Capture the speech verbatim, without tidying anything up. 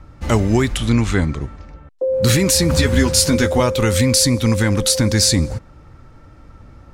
A oito de novembro. De vinte e cinco de abril de setenta e quatro a vinte e cinco de novembro de setenta e cinco.